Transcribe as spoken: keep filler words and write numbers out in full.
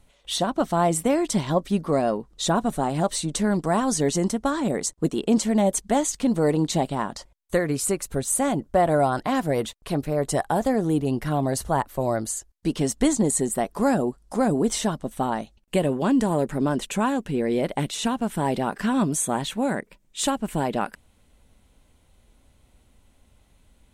Shopify is there to help you grow. Shopify helps you turn browsers into buyers with the internet's best converting checkout. thirty-six percent better on average compared to other leading commerce platforms. Because businesses that grow, grow with Shopify. Get a one dollar per month trial period at shopify.com slash work. Shopify dot com.